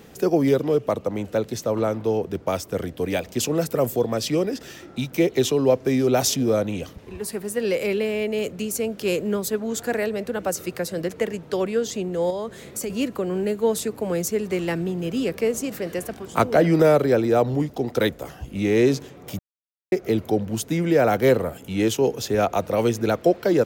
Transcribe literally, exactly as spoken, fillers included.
Este gobierno departamental que está hablando de paz territorial, que son las transformaciones y que eso lo ha pedido la ciudadanía. Los jefes del E L N dicen que no se busca realmente una pacificación del territorio, sino seguir con un negocio como es el de la minería. ¿Qué decir frente a esta postura? Acá hay una realidad muy concreta y es quitar el combustible a la guerra, y eso sea a través de la coca y a